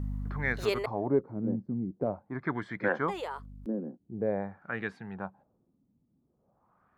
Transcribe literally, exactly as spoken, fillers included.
통해서 더 오래 가능성이 있다 이렇게 볼 수 있겠죠? 네. 네네. 네, 알겠습니다.